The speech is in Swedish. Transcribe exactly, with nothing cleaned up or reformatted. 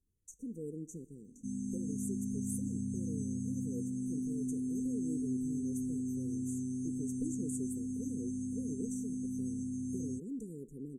Converting checkout, thirty-six percent better on average compared to other leading commerce platforms. Because businesses that grow, grow with Shopify. Get a one dollar per month